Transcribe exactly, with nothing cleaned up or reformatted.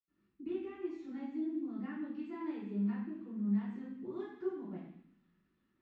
बे गारि सुनायजों मोगा मोगि जानाय जेंनाफोरखौ नुना जोबोद गोमोबाय।